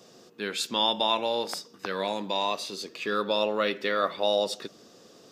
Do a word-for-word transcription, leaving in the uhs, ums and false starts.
They're small bottles. They're all embossed. There's a Cure bottle right there. Halls.